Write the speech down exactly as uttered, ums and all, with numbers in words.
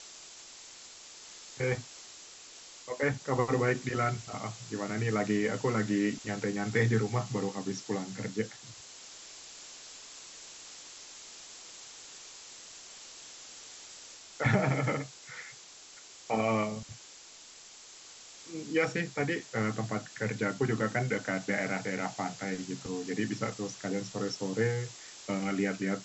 Eh, oke, kabar baik Dilan. Ah, gimana nih? Lagi aku lagi nyantai-nyantai di rumah, baru habis pulang kerja. Eh, ya sih, tadi eh, tempat kerjaku juga kan dekat daerah-daerah pantai gitu. Jadi bisa tuh sekalian sore-sore eh, lihat-lihat